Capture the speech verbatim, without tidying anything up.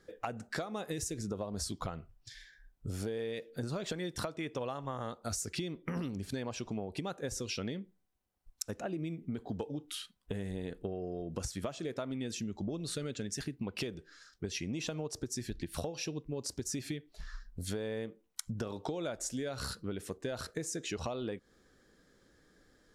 עד כמה עסק זה דבר מסוכן. ואני זוכר, כשאני התחלתי את עולם העסקים לפני משהו כמו כמעט עשר שנים, הייתה לי מין מקובעות, או בסביבה שלי הייתה מין איזושהי מקובעות מסוימת, שאני צריך להתמקד באיזושהי נישה מאוד ספציפית, לבחור שירות מאוד ספציפי, ודרכו להצליח ולפתח עסק שיוכל